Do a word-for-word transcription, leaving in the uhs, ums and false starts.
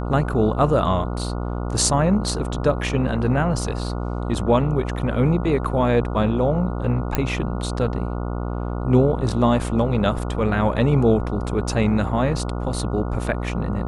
Like all other arts, the science of deduction and analysis is one which can only be acquired by long and patient study, nor is life long enough to allow any mortal to attain the highest possible perfection in it.